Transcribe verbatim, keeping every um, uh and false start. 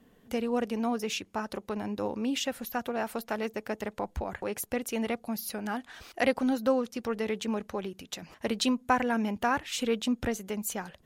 Ulterior, din nouăzeci și patru până în două mii, șeful statului a fost ales de către popor. Experții în drept constituțional recunosc două tipuri de regimuri politice, regim parlamentar și regim prezidențial.